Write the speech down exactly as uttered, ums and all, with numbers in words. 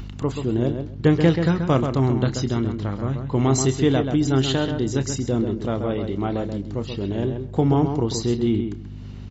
professionnels. Dans quel cas parle-t-on d'accident de travail? Comment se fait la prise en charge des accidents de travail et des maladies professionnelles? Comment procéder